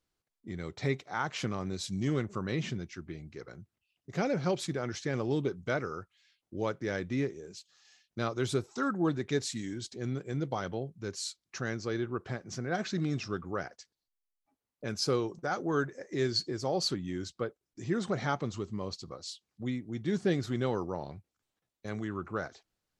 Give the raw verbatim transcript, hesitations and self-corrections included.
you know, take action on this new information that you're being given, it kind of helps you to understand a little bit better what the idea is. Now, there's a third word that gets used in the, in the Bible that's translated repentance, and it actually means regret. And so that word is, is also used, but here's what happens with most of us. We, we do things we know are wrong and we regret.